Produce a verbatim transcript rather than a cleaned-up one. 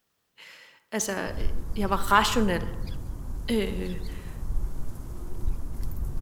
Altså, jeg var rationel. Øh